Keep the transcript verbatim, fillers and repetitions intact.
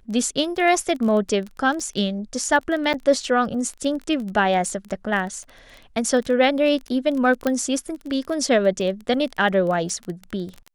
Disinterested motive comes in to supplement the strong instinctive bias of the class, and so to render it even more consistently conservative than it otherwise would be.